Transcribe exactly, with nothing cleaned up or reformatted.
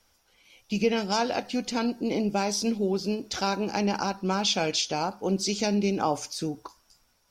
Die Generaladjutanten in weißen Hosen tragen eine Art Marschallstab und sichern den Aufzug.